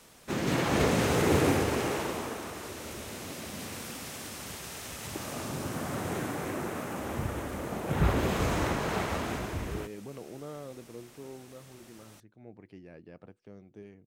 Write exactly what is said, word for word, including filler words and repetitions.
Eh, bueno, una de pronto, unas últimas, así como porque ya, ya prácticamente